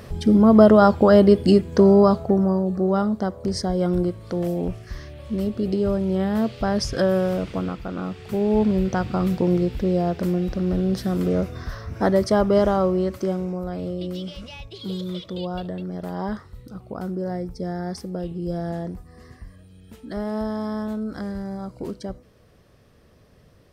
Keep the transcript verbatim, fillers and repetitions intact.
Cuma baru aku edit gitu, aku mau buang tapi sayang gitu. Ini videonya pas eh, ponakan aku minta kangkung gitu ya teman-teman, sambil ada cabai rawit yang mulai hmm, tua dan merah, aku ambil aja sebagian dan eh, aku ucap